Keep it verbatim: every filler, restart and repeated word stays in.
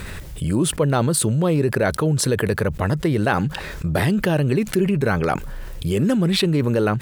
Use பண்ணாம சும்மா இருக்கிற அக்கவுண்ட்ஸ்ல கிடக்கிற பணத்தை எல்லாம் பேங்க்காரங்களே திருடிடுறாங்களாம். என்ன மனுஷங்க இவங்கெல்லாம்!